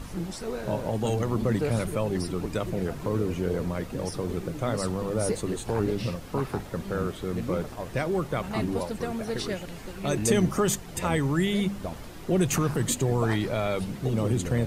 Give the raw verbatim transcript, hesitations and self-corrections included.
Although everybody kind of felt he was a, definitely a protege of Mike Elko's at the time, I remember that, so the story isn't a perfect comparison, but that worked out pretty well. Uh, Tim, Chris Tyree, what a terrific story. Uh, you know, his trans